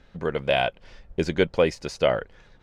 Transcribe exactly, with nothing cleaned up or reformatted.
of that is a good place to start.